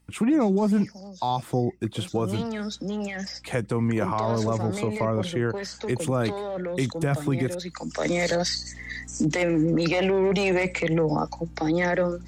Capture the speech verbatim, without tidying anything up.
Which, you know, wasn't awful. It just wasn't Keto Miyahara level so far this year. It's like, it definitely gets... de Miguel Uribe que lo acompañaron,